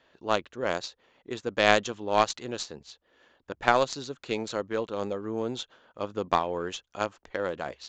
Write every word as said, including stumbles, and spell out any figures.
like dress, is the badge of lost innocence. The palaces of kings are built on the ruins of the bowers of paradise.